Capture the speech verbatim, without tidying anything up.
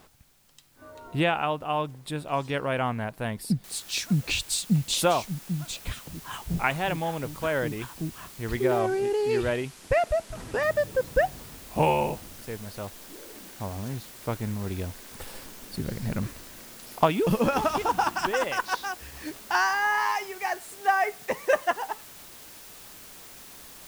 Yeah, I'll I'll just I'll get right on that. Thanks. So, I had a moment of clarity. Here we go. You ready? Oh, saved myself. Hold on, let me just fucking where'd he go? Let's see if I can hit him. Oh, you fucking bitch! Ah, you got sniped.